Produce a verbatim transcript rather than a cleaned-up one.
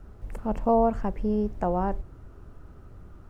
ขอโทษค่ะพี่แต่ว่า